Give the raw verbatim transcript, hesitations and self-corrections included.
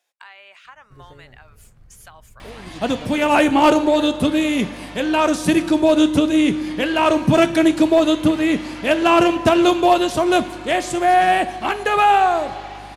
அது புயலாய் மாறும் போது துதி, எல்லாரும் சிரிக்கும் போது துதி, எல்லாரும் புறக்கணிக்கும் போது துதி, எல்லாரும் தள்ளும் போது சொல்லு, இயேசுவே ஆண்டவர்.